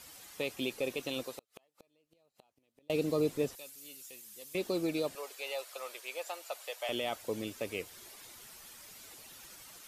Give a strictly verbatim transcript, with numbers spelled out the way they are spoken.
पे क्लिक करके चैनल को सब्सक्राइब कर लीजिए और साथ में बेल आइकन को भी प्रेस कर दीजिए, जिससे जब भी कोई वीडियो अपलोड किया जाए उसका नोटिफिकेशन सबसे पहले आपको मिल सके।